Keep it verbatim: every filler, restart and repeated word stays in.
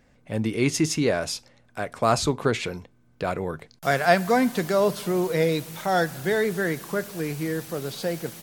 and the A C C S at classical christian dot org. All right, I'm going to go through a part very, very quickly here for the sake of